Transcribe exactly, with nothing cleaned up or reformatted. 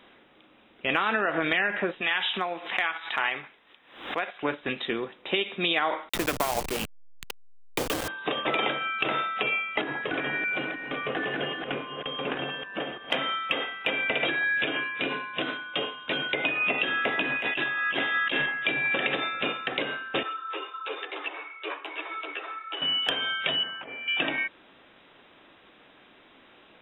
In honor of America's national pastime, let's listen to Take Me Out to the Ball Game.